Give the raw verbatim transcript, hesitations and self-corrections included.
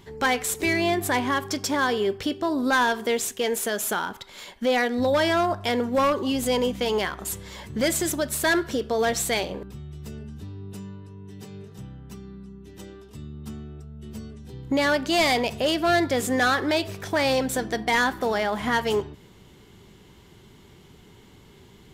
By experience, I have to tell you, people love their skin so soft. They are loyal and won't use anything else. This is what some people are saying. Now again, Avon does not make claims of the bath oil having